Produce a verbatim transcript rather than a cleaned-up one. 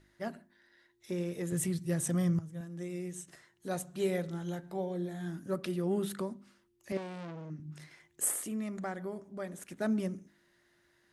¿ya? Eh, es decir, ya se me ven más grandes las piernas, la cola, lo que yo busco. Eh, Sin embargo, bueno, es que también